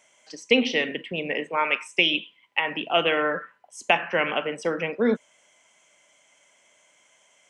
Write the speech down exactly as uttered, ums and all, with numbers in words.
distinction between the Islamic State and the other spectrum of insurgent groups.